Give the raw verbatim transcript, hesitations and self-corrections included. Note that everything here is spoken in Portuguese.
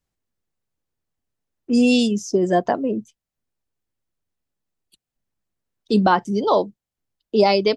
Isso, exatamente. E bate de novo. E aí